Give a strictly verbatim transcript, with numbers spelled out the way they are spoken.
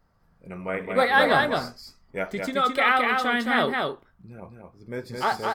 In a way, Wait, hang on, hang on. Yeah, Did yeah. you not Did get, you out, get out and try and help? help? No, no. The emergency I, I,